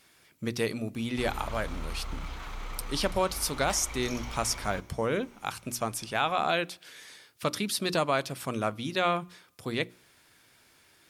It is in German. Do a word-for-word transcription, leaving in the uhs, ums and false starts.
mit der Immobilie arbeiten möchten. Ich habe heute zu Gast den Pascal Poll, achtundzwanzig Jahre alt, Vertriebsmitarbeiter von Lavida, Projekt